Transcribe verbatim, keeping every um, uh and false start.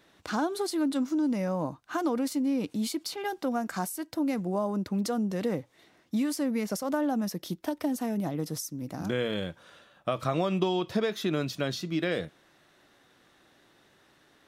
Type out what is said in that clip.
다음 소식은 좀 훈훈해요. 한 어르신이 이십칠 년 동안 가스통에 모아온 동전들을 이웃을 위해서 써달라면서 기탁한 사연이 알려졌습니다. 네, 강원도 태백시는 지난 십 일에